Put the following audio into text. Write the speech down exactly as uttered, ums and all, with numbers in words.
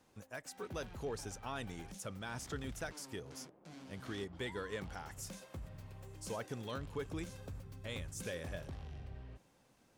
The expert-led courses I need to master new tech skills and create bigger impacts, so I can learn quickly and stay ahead.